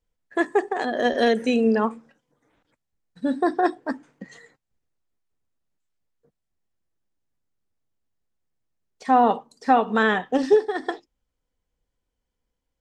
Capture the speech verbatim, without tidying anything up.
เออเออเออจริงเนาะชอบชอบมาก